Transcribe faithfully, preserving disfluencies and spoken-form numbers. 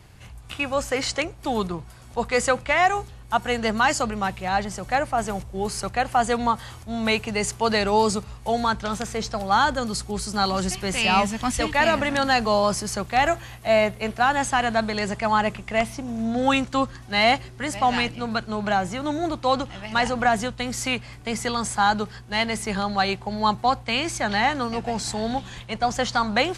que vocês têm tudo. Porque se eu quero aprender mais sobre maquiagem, se eu quero fazer um curso, se eu quero fazer uma, um make desse poderoso ou uma trança, vocês estão lá dando os cursos na loja certeza, especial. Se certeza. eu quero abrir meu negócio, se eu quero é, entrar nessa área da beleza, que é uma área que cresce muito, né? Principalmente no, no Brasil, no mundo todo, é mas o Brasil tem se, tem se lançado, né, nesse ramo aí como uma potência, né, no, no é consumo. Então vocês também